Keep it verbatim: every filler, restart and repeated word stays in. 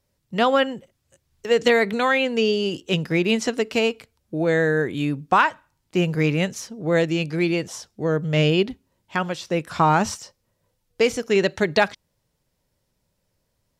No one, they're ignoring the ingredients of the cake, where you bought the ingredients, where the ingredients were made, how much they cost, basically the production.